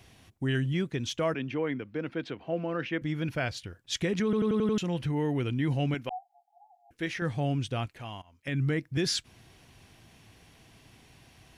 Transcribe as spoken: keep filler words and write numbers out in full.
where you can start enjoying the benefits of homeownership even faster. Schedule a personal tour with a new home advisor at fisher homes dot com and make this